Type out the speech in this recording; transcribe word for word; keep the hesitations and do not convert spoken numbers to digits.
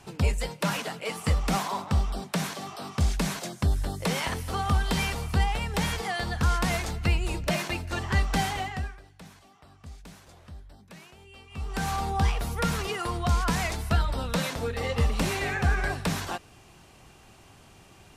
Is it right or is it wrong? If only fame hidden I'd be, baby, could I bear being away from you? I found the link, would hit it here.